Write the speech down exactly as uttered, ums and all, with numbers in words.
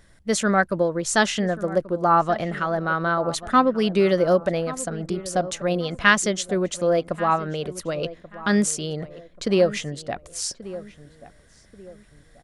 This remarkable recession of the liquid lava in Halemaumau was probably due to the opening of some deep subterranean passage through which the lake of lava made its way, unseen, to the ocean's depths.